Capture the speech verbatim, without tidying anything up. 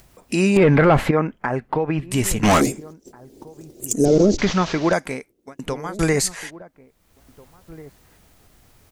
Y en relación al COVID diecinueve, la verdad es que es una figura que cuanto más les